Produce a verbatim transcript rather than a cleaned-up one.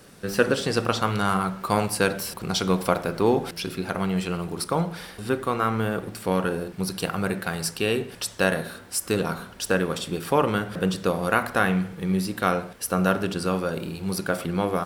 Serdecznie zapraszam na koncert naszego kwartetu przed Filharmonią Zielonogórską. Wykonamy utwory muzyki amerykańskiej w czterech stylach, cztery właściwie formy. Będzie to ragtime, musical, standardy jazzowe i muzyka filmowa.